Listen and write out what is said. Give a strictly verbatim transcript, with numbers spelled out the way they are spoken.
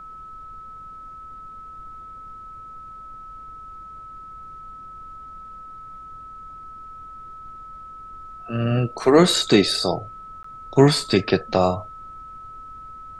음, 그럴 수도 있어. 그럴 수도 있겠다.